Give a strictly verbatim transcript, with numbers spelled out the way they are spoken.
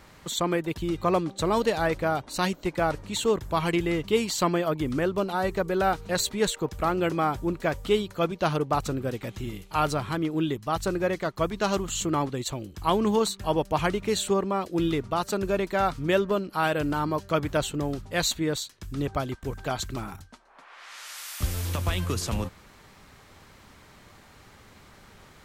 समयदेखि कलम चलाउँदै आएका साहित्यकार किशोर पहाडीले केही समय अघि मेलबर्न आएका बेला एसपीएस को प्राङ्गणमा उनका केही कविताहरू वाचन गरेका थिए। आज हामी उनले वाचन गरेका कविताहरू सुनाउँदै छौं। आउनुहोस् अब पहाडीकै स्वरमा उनले वाचन गरेका मेलबर्न आएर नामक कविता सुनौ एसपीएस नेपाली पोडकास्टमा। तपाईको समुद्र